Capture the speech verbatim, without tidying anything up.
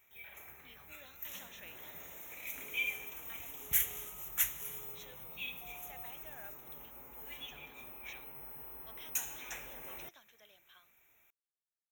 你忽然爱上水了？阿兰图说：“师傅，在白德尔普图里公主去澡堂的路上，我看到他被火遮挡住的脸庞。